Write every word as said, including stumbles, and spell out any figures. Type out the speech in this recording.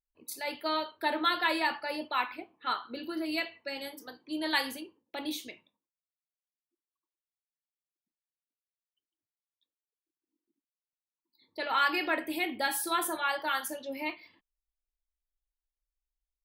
It's like Karma का ही आपका ये पार्ट है। हाँ बिल्कुल सही है, पेनेंस मतलब पीनलाइजिंग, पनिशमेंट। चलो आगे बढ़ते हैं, दसवां सवाल का आंसर जो है